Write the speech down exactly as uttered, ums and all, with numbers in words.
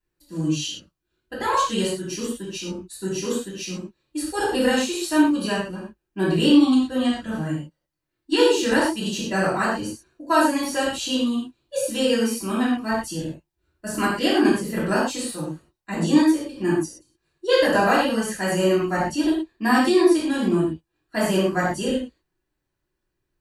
Потому что я стучу-стучу, стучу-стучу, и скоро превращусь в самку дятла, но дверь мне никто не открывает. Я еще раз перечитала адрес, указанный в сообщении, и сверилась с номером квартиры. Посмотрела на циферблат часов. одиннадцать пятнадцать. Я договаривалась с хозяином квартиры на одиннадцать ноль ноль. Хозяин квартиры